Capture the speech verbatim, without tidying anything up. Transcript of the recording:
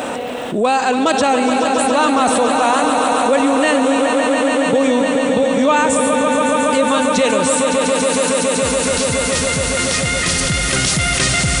والمجري سلامة سلطان واليوناني بوغيواس إيفانجيلوس.